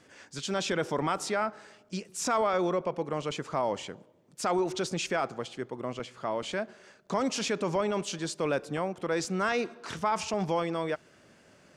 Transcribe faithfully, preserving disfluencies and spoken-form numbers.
Zaczyna się reformacja i cała Europa pogrąża się w chaosie. Cały ówczesny świat właściwie pogrąża się w chaosie. Kończy się to wojną trzydziestoletnią, która jest najkrwawszą wojną.